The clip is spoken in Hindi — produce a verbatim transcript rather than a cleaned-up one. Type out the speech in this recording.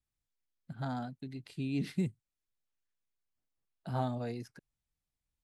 हाँ क्योंकि खीर हाँ भाई इसका